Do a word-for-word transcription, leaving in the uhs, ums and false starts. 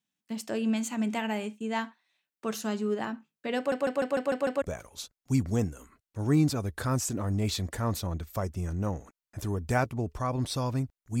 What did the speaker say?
Estoy inmensamente agradecida por su ayuda. Pero por, por, por, por, por, por, por. Battles, we win them. Marines are the constant our nation counts on to fight the unknown. And through adaptable problem solving, we